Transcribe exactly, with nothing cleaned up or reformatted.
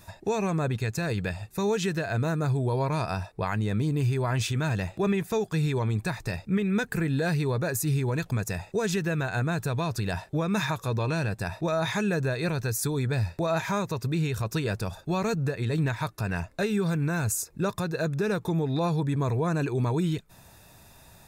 ورمى بكتائبه فوجد أمامه ووراءه وعن يمينه وعن شماله ومن فوقه ومن تحته من مكر الله وبأسه ونقمته. وجد ما أمات باطله ومحق ضلالته وأحل دائرة السوء به وأحاطت به خطيئته ورد إلينا حقنا. أيها الناس، لقد أبدلكم الله بمروان الأموي